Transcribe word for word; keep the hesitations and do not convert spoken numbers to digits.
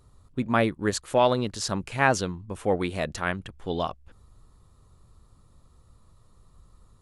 We might risk falling into some chasm before we had time to pull up.